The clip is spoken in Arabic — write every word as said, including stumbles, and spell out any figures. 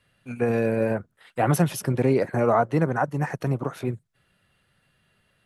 ل... يعني مثلا في اسكندريه احنا لو عدينا بنعدي الناحيه التانيه بنروح فين؟